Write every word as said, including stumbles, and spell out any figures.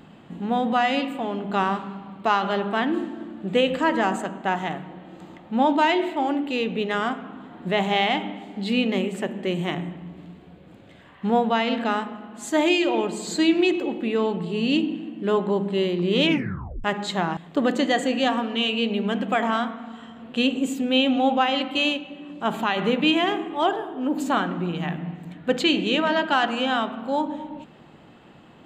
Mobile phone का पागलपन देखा जा सकता है। मोबाइल फ़ोन के बिना वह जी नहीं सकते हैं। मोबाइल का सही और सीमित उपयोग ही लोगों के लिए अच्छा। तो बच्चे, जैसे कि हमने ये निबंध पढ़ा कि इसमें मोबाइल के फ़ायदे भी हैं और नुकसान भी है। बच्चे, ये वाला कार्य आपको